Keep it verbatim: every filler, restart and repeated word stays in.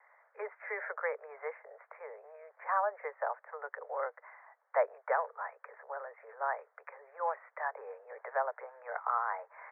is true for great musicians, too. You challenge yourself to look at work that you don't like as well as you like, because you're studying, you're developing your eye,